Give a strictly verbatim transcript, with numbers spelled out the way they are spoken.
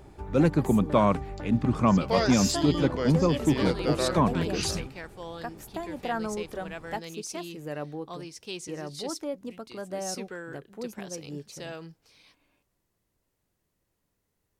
Billike kommentaar en programme wat nie aanstootlik, onwelvoeglik of skadelik is nie. Как встанет рано утром, так сейчас и за работу. И работает, не покладая рук, до позднего вечера.